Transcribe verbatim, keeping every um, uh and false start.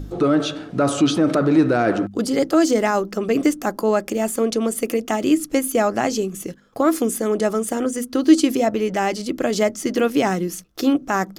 da sustentabilidade. O diretor-geral também destacou a criação de uma secretaria especial da agência, com a função de avançar nos estudos de viabilidade de projetos hidroviários, que impactam